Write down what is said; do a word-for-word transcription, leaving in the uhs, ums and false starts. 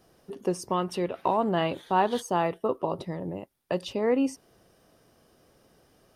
The sponsored all-night five-a-side football tournament, a charity